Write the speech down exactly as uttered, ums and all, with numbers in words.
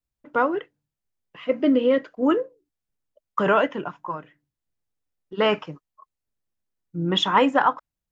باور بحب ان هي تكون قراءة الافكار، لكن مش عايزة اقرا